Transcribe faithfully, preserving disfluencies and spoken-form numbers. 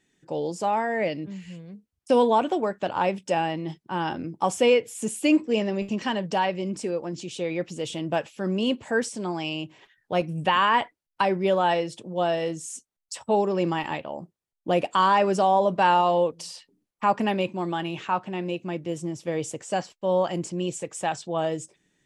goals are. And mm-hmm. so a lot of the work that I've done, um, I'll say it succinctly, and then we can kind of dive into it once you share your position. But for me personally, like that, I realized was totally my idol. Like I was all about, how can I make more money? How can I make my business very successful? And to me, success was